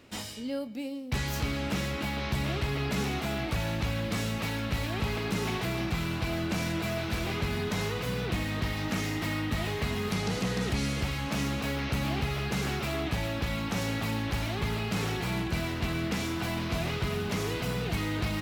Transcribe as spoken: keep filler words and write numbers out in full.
любить.